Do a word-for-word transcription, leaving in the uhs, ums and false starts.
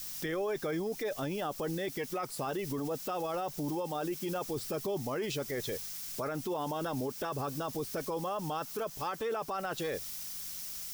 તેઓએ કહ્યું કે અહીં આપણને કેટલાક સારી ગુણવત્તાવાળા પૂર્વ માલિકીના પુસ્તકો મળી શકે છે, પરંતુ આમાંના મોટા ભાગના પુસ્તકોમાં માત્ર ફાટેલા પાના છે.